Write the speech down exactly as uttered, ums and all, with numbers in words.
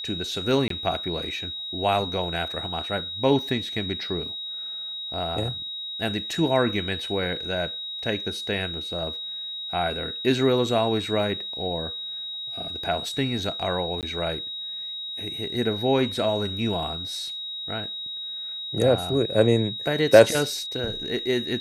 to the civilian population while going after Hamas, right? Both things can be true. Uh, yeah. And the two arguments where that take the stance of either Israel is always right or uh, the Palestinians are always right, it, it avoids all the nuance, right? Yeah, absolutely. Uh, I mean, but it's that's... just uh, it, it